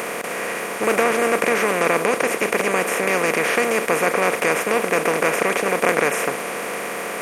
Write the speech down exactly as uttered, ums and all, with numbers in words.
Мы должны напряженно работать и принимать смелые решения по закладке основ для долгосрочного прогресса.